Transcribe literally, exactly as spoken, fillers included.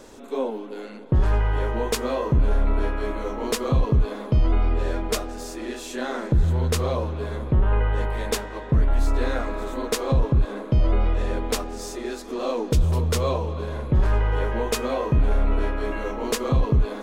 Golden, yeah, we're golden, baby girl, we're golden. They're about to see us shine, cause we're golden. They can never break us down, cause we're golden. They're about to see us glow, cause we're golden. Yeah, we're golden, baby girl, we're golden.